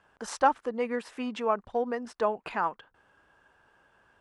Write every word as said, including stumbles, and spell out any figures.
The stuff the niggers feed you on Pullmans don't count.